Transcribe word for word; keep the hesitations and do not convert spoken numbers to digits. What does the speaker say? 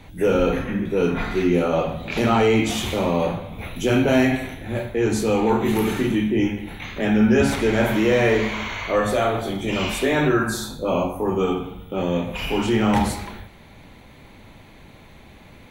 The the the uh, N I H uh, GenBank is uh, working with the P G P, and the NIST and F D A are establishing genome standards uh, for the uh, for genomes.